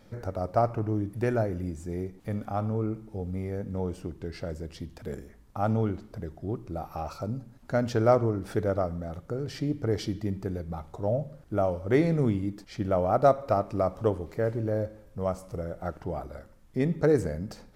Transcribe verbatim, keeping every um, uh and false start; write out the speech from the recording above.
Tratatul de la Elizei în anul o mie nouă sute șaizeci și trei. Anul trecut, la Aachen, cancelarul federal Merkel și președintele Macron l-au reînnoit și l-au adaptat la provocările noastre actuale. În prezent,